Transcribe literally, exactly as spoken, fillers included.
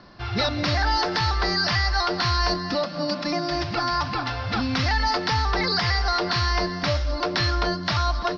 ये मेरा तो मिलेगा ना इसको दिल साफ, मेरा तो मिलेगा ना इसको दिल साफ।